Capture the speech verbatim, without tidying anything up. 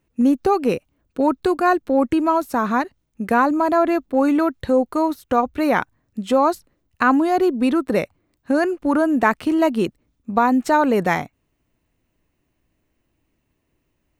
ᱱᱤᱛᱚᱜ ᱜᱮ ᱯᱚᱨᱛᱩᱜᱟᱞ ᱯᱚᱨᱴᱤᱢᱟᱣ ᱥᱟᱦᱟᱨ, ᱜᱟᱞᱢᱟᱨᱟᱣ ᱨᱮ ᱯᱳᱭᱞᱳ ᱴᱷᱟᱹᱣᱠᱟᱹ ᱥᱴᱚᱯ ᱨᱮᱭᱟᱜ ᱡᱚᱥ ᱟᱢᱩᱭᱟᱨᱤ ᱵᱤᱨᱩᱫᱽ ᱨᱮ ᱦᱟᱹᱱ ᱯᱩᱨᱩᱱ ᱫᱟᱹᱠᱷᱤᱞ ᱞᱟᱹᱜᱤᱫ ᱵᱟᱱᱪᱟᱣ ᱞᱮᱫᱟᱭ ᱾